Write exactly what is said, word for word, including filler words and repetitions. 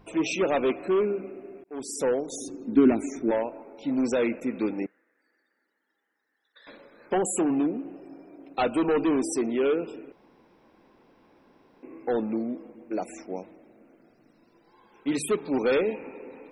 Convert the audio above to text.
réfléchir avec eux au sens de la foi qui nous a été donnée. Pensons-nous à demander au Seigneur en nous la foi? Il se pourrait